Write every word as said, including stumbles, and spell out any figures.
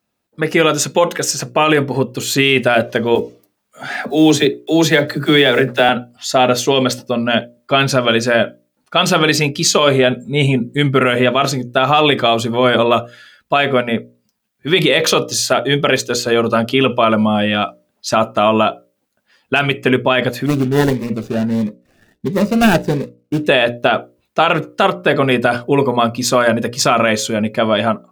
mekin ollaan tässä podcastissa paljon puhuttu siitä, että kun uusi, uusia kykyjä yritetään saada Suomesta tuonne kansainväliseen, kansainvälisiin kisoihin ja niihin ympyröihin, ja varsinkin tämä hallikausi voi olla paikoin niin hyvinkin eksoottisessa ympäristössä joudutaan kilpailemaan ja saattaa olla lämmittelypaikat hyvinkin mielenkiintoisia, niin miten sä näet sen itse, että tar- tarvitseeko niitä ulkomaan kisoja, niitä kisareissuja, niin käydä ihan